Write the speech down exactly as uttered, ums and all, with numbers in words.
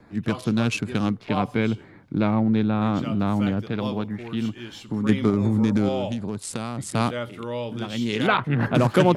du personnage, se faire un petit rappel. Là, on est là, là, on est à tel endroit du film. Vous venez de, vous venez de vivre ça, ça. L'araignée est là. Alors, comment